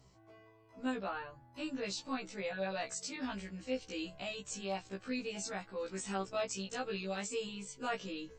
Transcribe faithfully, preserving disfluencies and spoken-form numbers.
Mobile. English point three hundred by two hundred fifty, A T F. The previous record was held by T W I C's Likey.